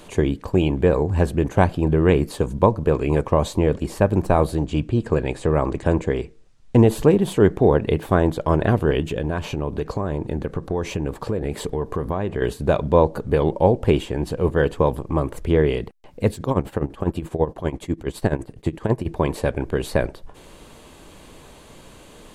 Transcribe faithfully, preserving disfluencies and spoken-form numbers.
Tree Clean Bill has been tracking the rates of bulk billing across nearly seven thousand G P clinics around the country. In its latest report, it finds on average a national decline in the proportion of clinics or providers that bulk bill all patients over a twelve-month period. It's gone from twenty-four point two percent to twenty point seven percent.